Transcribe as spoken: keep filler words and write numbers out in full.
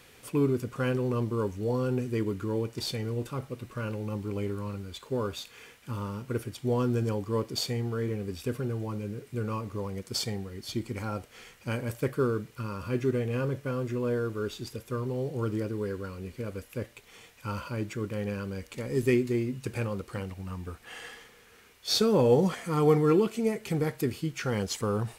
fluid with a Prandtl number of one, they would grow at the same, and we'll talk about the Prandtl number later on in this course, uh, but if it's one, then they'll grow at the same rate, and if it's different than one, then they're not growing at the same rate. So you could have a, a thicker uh, hydrodynamic boundary layer versus the thermal, or the other way around. You could have a thick uh, hydrodynamic, uh, they, they depend on the Prandtl number. So uh, when we're looking at convective heat transfer,